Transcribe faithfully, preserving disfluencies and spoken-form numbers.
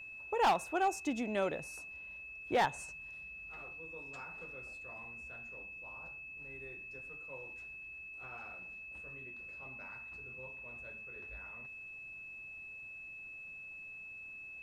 What else? What else did you notice? Yes? Uh, well, the lack of a strong central plot made it difficult uh, for me to come back to the book once I'd put it down.